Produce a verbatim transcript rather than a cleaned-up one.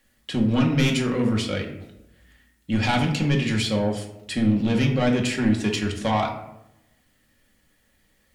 to one major oversight. You haven't committed yourself to living by the truth that your thought